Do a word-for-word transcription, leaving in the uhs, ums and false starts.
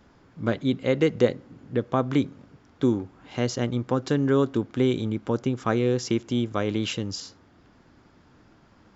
but IT added that the public too has an important role to play in reporting fire safety violations